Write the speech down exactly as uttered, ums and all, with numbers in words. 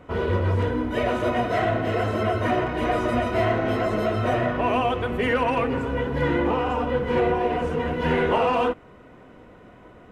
Attention!